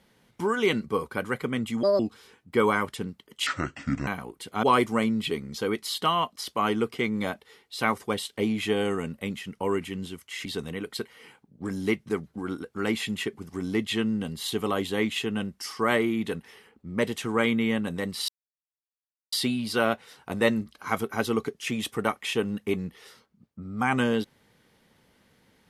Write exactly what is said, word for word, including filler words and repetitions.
Brilliant book. I'd recommend you all go out and check it out. Uh, wide-ranging. So it starts by looking at Southwest Asia and ancient origins of cheese, and then it looks at relig- the re- relationship with religion and civilization and trade and Mediterranean, and then Caesar, and then have, has a look at cheese production in manners.